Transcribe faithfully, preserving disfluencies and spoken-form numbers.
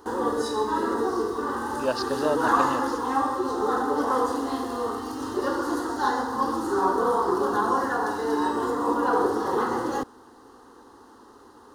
Я сказал, наконец.